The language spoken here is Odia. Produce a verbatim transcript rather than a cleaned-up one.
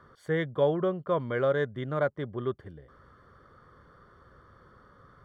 ସେ ଗଉଡ଼ଙ୍କ ମେଳରେ ଦିନରାତି ବୁଲୁଥିଲେ।